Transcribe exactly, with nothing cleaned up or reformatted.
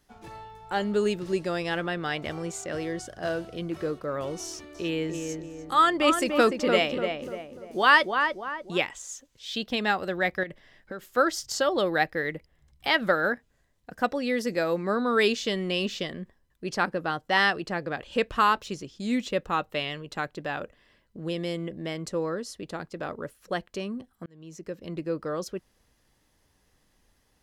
unbelievably going out of my mind, Emily's Sailors of Indigo Girls is, is on Basic, on Folk, Basic today. Folk today. What? What? What? Yes. She came out with a record, her first solo record ever, a couple years ago, Murmuration Nation. We talk about that. We talk about hip-hop. She's a huge hip-hop fan. We talked about women mentors. We talked about reflecting on the music of Indigo Girls, which